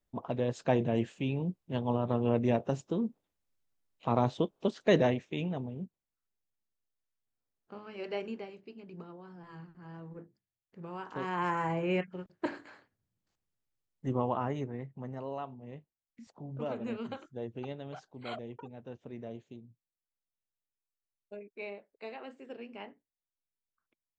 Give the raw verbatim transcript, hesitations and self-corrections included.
ada skydiving yang olahraga di atas tuh, parasut terus skydiving namanya. Oh ya udah, ini diving yang di bawah lah, di bawah air. Di bawah air ya, menyelam ya, scuba kan, divingnya namanya scuba diving atau free diving. Oke, kakak pasti sering kan